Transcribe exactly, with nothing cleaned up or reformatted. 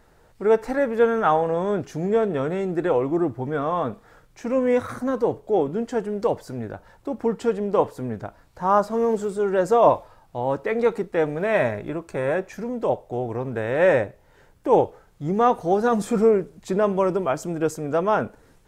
우리가 텔레비전에 나오는 중년 연예인들의 얼굴을 보면 주름이 하나도 없고 눈처짐도 없습니다. 또 볼처짐도 없습니다. 다 성형수술을 해서 어, 땡겼기 때문에 이렇게 주름도 없고, 그런데 또 이마 거상술을 지난번에도 말씀드렸습니다만